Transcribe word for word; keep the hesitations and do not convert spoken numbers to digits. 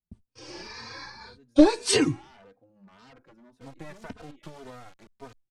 área com marcas, não sei o que. Não tem essa cultura